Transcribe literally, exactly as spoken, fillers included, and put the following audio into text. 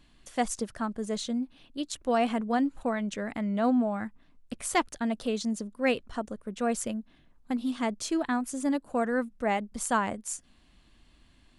festive composition, each boy had one porringer and no more, except on occasions of great public rejoicing, when he had two ounces and a quarter of bread besides.